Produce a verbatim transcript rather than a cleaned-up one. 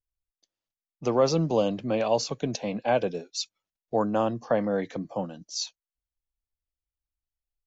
The resin blend may also contain additives or non-primary components.